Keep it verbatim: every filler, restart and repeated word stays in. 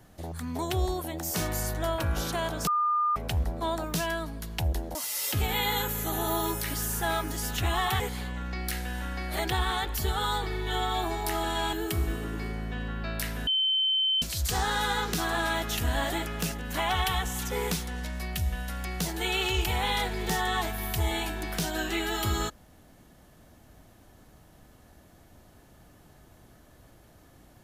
I'm moving so slow, shadows all around. Can't focus, I'm distracted, and I don't know what to do. Each time I try to get past it, in the end I think of you.